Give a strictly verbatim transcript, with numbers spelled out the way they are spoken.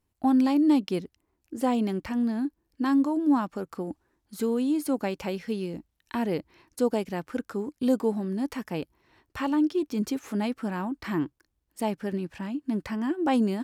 online नागिर, जाय नोंथांनो नांगौ मुवाफोरखौ जयै जगायथाय होयो आरो जगायग्राफोरखौ लोगो हमनो थाखाय फालांगि दिन्थिफुनायफोराव थां, जायफोरनिफ्राय नोंथाङा बायनो